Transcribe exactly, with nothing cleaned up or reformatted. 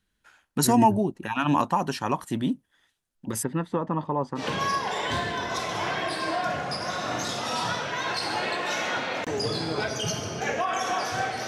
بس هو مم. موجود، يعني انا ما قطعتش علاقتي بيه، بس في نفس الوقت انا خلاص انا.